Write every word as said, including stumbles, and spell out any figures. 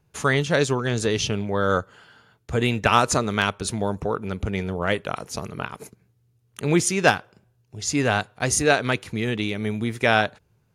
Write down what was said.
franchise organization where putting dots on the map is more important than putting the right dots on the map. And we see that. We see that. I see that in my community. I mean, we've got